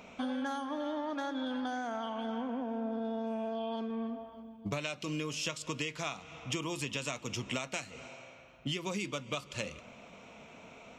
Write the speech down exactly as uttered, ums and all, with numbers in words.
भला तुमने उस शख्स को देखा जो रोज़े जज़ा को झुटलाता है? ये वही बदबख्त है